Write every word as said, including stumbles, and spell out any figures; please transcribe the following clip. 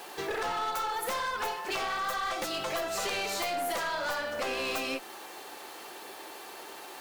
розовых пряников, шишек золотых.